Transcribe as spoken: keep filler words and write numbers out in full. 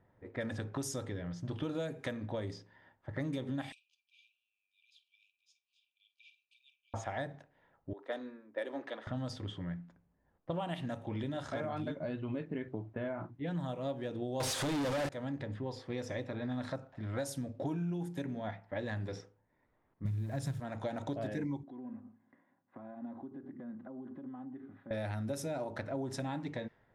كانت القصه كده يعني، بس الدكتور ده كان كويس، فكان جايب لنا ساعات، وكان تقريبا كان خمس رسومات. طبعا احنا كلنا ايوه عندك خارجين. ايزومتريك وبتاع. يا نهار ابيض، ووصفيه بقى كمان، كان في وصفيه ساعتها، لان انا خدت الرسم كله في ترم واحد في اعدادي هندسه. من للاسف انا ك- انا كنت ايوه ترم الكورونا، فانا كنت كانت اول ترم عندي في في هندسه، او كانت اول سنه عندي كانت